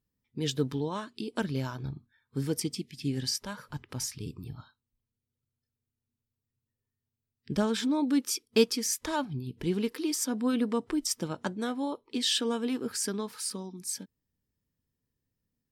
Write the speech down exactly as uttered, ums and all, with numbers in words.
между Блуа и Орлеаном в двадцати пяти верстах от последнего. Должно быть, эти ставни привлекли с собой любопытство одного из шаловливых сынов солнца.